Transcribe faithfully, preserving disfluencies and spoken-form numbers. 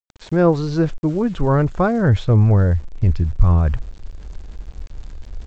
"Smells as if the woods were on fire somewhere," hinted Pod.